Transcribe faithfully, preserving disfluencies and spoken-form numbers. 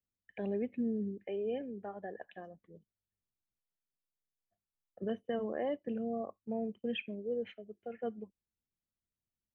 أغلبية الأيام بقعد على الأكل على طول. بس أوقات اللي هو ماما متكونش موجودة فبضطر أطبخ.